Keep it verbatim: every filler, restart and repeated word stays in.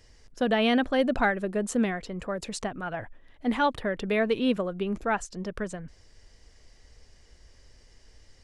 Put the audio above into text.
So Diana played the part of a good Samaritan towards her stepmother, and helped her to bear the evil of being thrust into prison.